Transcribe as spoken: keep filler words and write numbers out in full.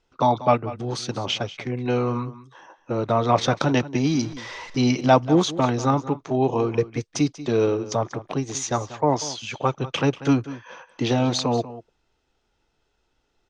quand on parle de bourse dans chacune, euh, dans, dans chacun des pays. Et la bourse, par exemple, pour euh, les petites euh, entreprises ici en France, je crois que très peu, déjà, elles sont